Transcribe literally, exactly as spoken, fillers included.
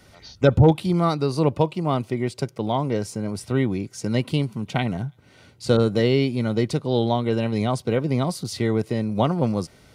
The Pokemon, those little Pokemon figures took the longest, and it was three weeks, and they came from China. So they, you know, they took a little longer than everything else, but everything else was here within, one of them was